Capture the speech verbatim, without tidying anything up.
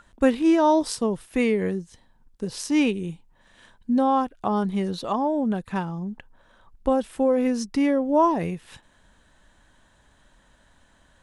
But he also feared the sea, not on his own account, but for his dear wife.